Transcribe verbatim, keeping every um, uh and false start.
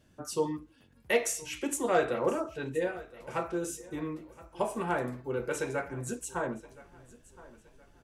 zum Ex-Spitzenreiter, oder? Denn der hat es in Hoffenheim, oder besser gesagt in Sitzheim,